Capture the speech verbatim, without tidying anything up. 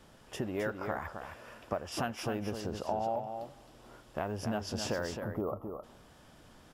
to the aircraft. But essentially, this is all that is necessary to do it.